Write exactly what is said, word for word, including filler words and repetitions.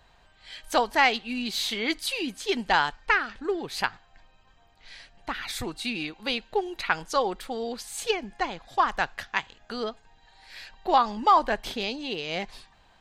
走在与时俱进的大路上。大数据为工厂奏出现代化的凯歌，广袤的田野